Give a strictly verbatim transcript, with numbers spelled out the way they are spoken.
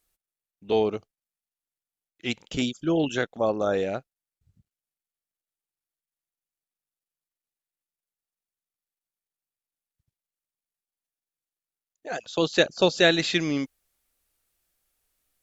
Doğru. E, keyifli olacak vallahi ya. Yani sosyal, sosyalleşir miyim?